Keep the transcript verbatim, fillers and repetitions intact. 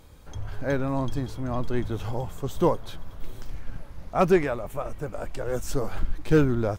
är det någonting som jag inte riktigt har förstått. Jag tycker i alla fall att det verkar rätt så kul att